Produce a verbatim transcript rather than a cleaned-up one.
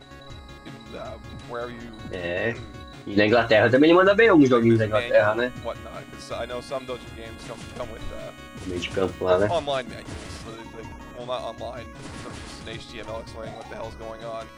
wherever you... É, e na Inglaterra também ele manda bem alguns joguinhos da Inglaterra, né? Whatnot, because I know some Dojin games come, come with uh, meio de campo lá, né? Online manuals. So they, they, well, not online, but just H T M L explaining what the hell's going on.